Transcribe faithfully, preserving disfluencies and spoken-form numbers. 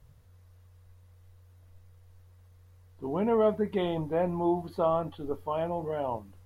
The winner of the game then moves on to the final round.